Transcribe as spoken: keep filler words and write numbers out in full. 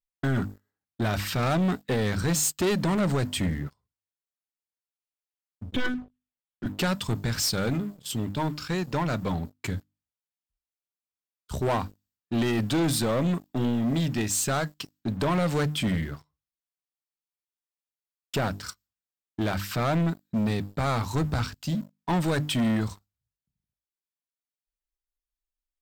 un. La femme est restée dans la voiture. deux. Quatre personnes sont entrées dans la banque. trois. Les deux hommes ont mis des sacs dans la voiture. quatre. La femme n'est pas repartie en voiture.